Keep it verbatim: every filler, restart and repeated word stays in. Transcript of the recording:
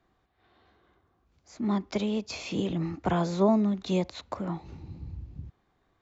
смотреть фильм про зону детскую